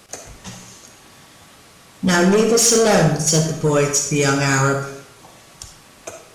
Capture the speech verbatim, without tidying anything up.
"Now leave us alone," said the boy to the young Arab.